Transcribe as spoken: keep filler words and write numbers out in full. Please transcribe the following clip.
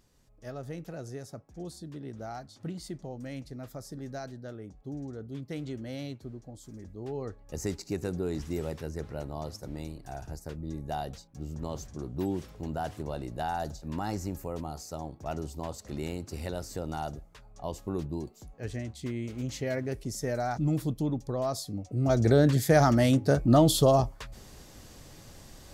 ela vem trazer essa possibilidade, principalmente na facilidade da leitura, do entendimento do consumidor. Essa etiqueta dois D vai trazer para nós também a rastreabilidade dos nossos produtos, com data de validade, mais informação para os nossos clientes relacionado aos produtos. A gente enxerga que será, num futuro próximo, uma grande ferramenta, não só